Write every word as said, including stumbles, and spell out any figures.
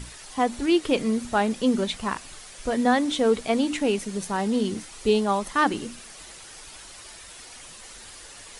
had three kittens by an English cat, but none showed any trace of the Siamese, being all tabby.